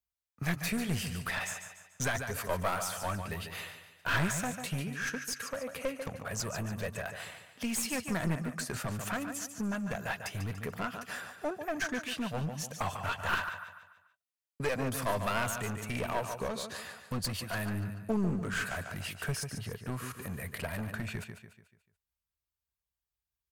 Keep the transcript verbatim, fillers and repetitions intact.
»Natürlich, Lukas«, sagte Frau Baas freundlich. »Heißer Tee schützt vor Erkältung bei so einem Wetter. Lisi hat mir eine Büchse vom feinsten Mandala-Tee mitgebracht und ein Schlückchen Rum ist auch noch da.« Während Frau Baas den Tee aufgoss und sich ein unbeschreiblich köstlicher Duft in der kleinen Küche